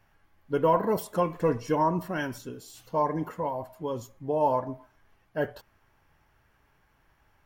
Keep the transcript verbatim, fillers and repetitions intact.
The daughter of sculptor John Francis Thornycroft was born at